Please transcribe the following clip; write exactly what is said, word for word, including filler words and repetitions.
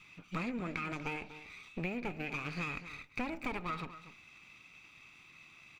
பயம் உண்டானது. வீடு வீடாக தெரு தெருவாக